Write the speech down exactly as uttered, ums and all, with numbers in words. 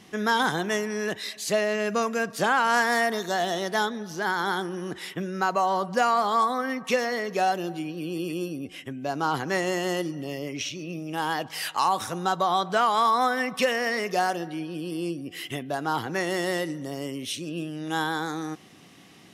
من سبکتر قدم زن مبادا که گردی به محمل نشیند آخ مبادا که گردی به محمل نشیند